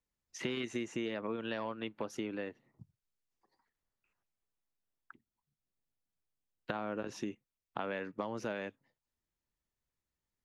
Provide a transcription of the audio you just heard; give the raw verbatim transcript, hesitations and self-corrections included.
Sí, sí, sí, un león imposible, la verdad sí. A ver, vamos a ver.